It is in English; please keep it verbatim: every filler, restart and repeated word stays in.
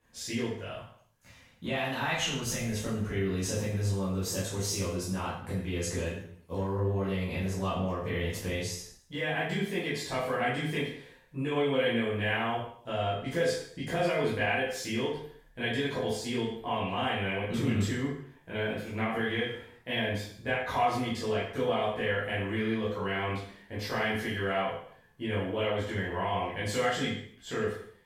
Sealed, though. Yeah, and I actually was saying this from the pre-release. I think this is one of those sets where Sealed is not going to be as good or rewarding and is a lot more variance-based. Yeah, I do think it's tougher. I do think, knowing what I know now, uh, because because I was bad at Sealed, and I did a couple Sealed online, and I went two mm-hmm. and two, and it was not very good. And that caused me to like go out there and really look around and try and figure out, you know, what I was doing wrong. And so actually sort of